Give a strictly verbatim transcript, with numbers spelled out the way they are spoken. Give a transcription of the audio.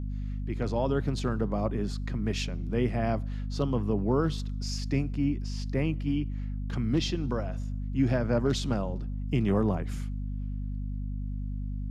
because all they're concerned about is commission. They have some of the worst, stinky, stanky commission breath you have ever smelled in your life.